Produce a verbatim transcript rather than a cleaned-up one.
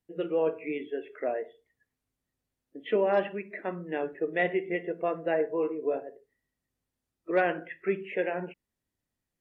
to the Lord Jesus Christ. And so as we come now to meditate upon thy holy word, grant preacher and